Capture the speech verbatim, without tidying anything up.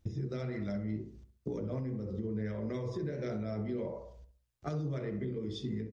စစ်သားတွေလာပြီးဟိုအလောင်းတွေမကြိုးနေအောင်တော့စစ်တပ်ကလာပြီးတော့အသုဘတွေပြလို့ရှိရင်